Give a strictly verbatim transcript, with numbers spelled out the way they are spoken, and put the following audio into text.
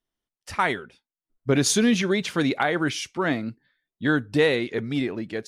tired. But as soon as you reach for the Irish Spring, your day immediately gets